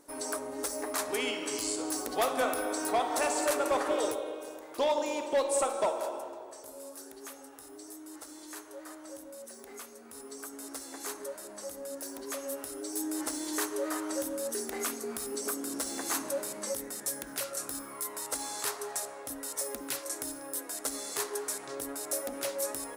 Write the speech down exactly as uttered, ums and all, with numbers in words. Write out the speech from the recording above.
Please welcome contestant number four, Dolly Potsangbok.